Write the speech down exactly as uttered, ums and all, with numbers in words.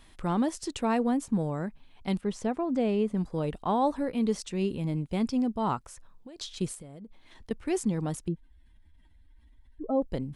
promised to try once more, and for several days employed all her industry in inventing a box, which, she said, the prisoner must be to open.